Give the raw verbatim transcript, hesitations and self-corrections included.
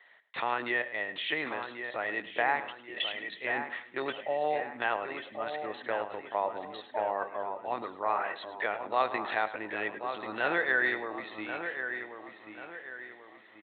Tanya and Sheamus cited back issues, and you know, with all maladies, musculoskeletal problems are, are on the rise. We've got a lot of things happening today, but this is another area where we see